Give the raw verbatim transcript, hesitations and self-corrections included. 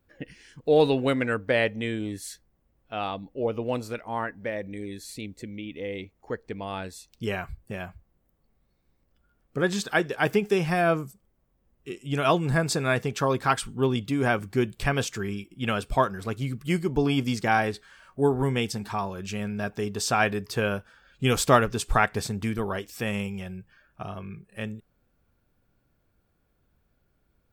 all the women are bad news, um, or the ones that aren't bad news seem to meet a quick demise. Yeah, yeah. But I just, I, I think they have, you know, Elden Henson and I think Charlie Cox really do have good chemistry, you know, as partners. Like you, you could believe these guys were roommates in college and that they decided to, you know, start up this practice and do the right thing. And, um, and